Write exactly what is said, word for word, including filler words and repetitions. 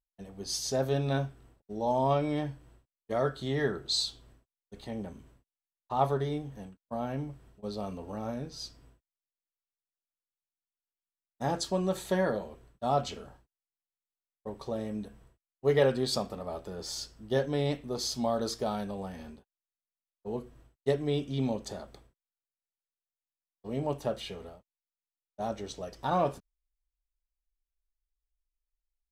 And it was seven long, dark years for the kingdom. Poverty and crime was on the rise. That's when the Pharaoh, Dodger, proclaimed, we got to do something about this. Get me the smartest guy in the land. Get me Imhotep. So Imhotep showed up. Dodger's like, I don't know what to